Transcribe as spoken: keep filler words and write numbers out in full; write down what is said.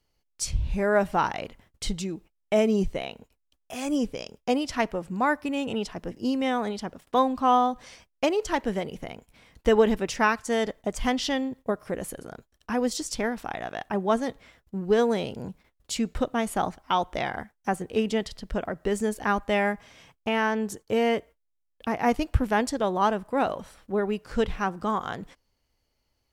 terrified to do anything, anything, any type of marketing, any type of email, any type of phone call, any type of anything that would have attracted attention or criticism. I was just terrified of it. I wasn't willing to put myself out there as an agent, to put our business out there. And it, I, I think, prevented a lot of growth where we could have gone.